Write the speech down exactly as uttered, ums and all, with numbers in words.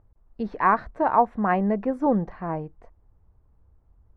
Ich achte auf meine Gesundheit.